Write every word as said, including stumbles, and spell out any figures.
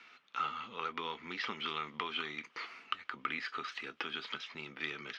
A, lebo myslím, že len v Božej ako blízkosti a to, že sme s ním vieme